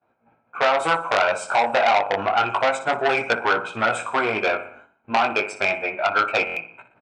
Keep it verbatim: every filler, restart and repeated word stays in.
Trouser Press called the album unquestionably the group's most creative, mind-expanding undertaking.